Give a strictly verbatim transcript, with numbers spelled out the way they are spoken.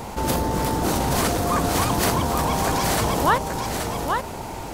What? What?